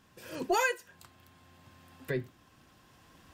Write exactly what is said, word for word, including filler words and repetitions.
What? Three.